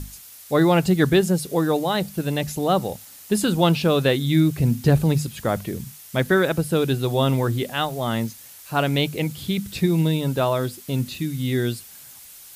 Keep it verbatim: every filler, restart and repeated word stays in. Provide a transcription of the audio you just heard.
or you want to take your business or your life to the next level, this is one show that you can definitely subscribe to. My favorite episode is the one where he outlines how to make and keep two million dollars in two years